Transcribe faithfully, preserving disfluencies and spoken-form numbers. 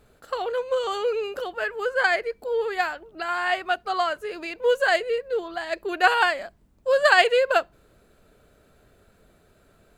เขานะมึงเขาเป็นผู้ชายที่กูอยากได้มาตลอดชีวิตผู้ชายที่ดูแลกูได้อะผู้ชายที่แบบ